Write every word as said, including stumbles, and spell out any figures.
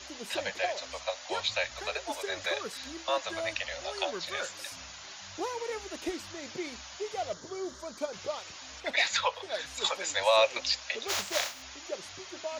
食べたりちょっと格好したりとかでも全然満足できるような感じですね。そう、そうですね、ワーッと散っていきます。